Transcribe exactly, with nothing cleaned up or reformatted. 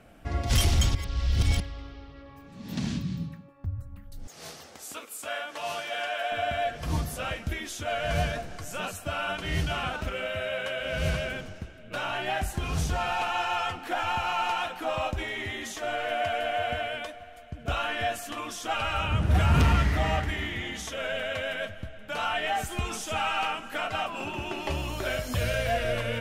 Srce moje, kucaj tiše, zastani na tren, da je slušam kako diše, da je slušam kako diše, da je slušam kada budem nje.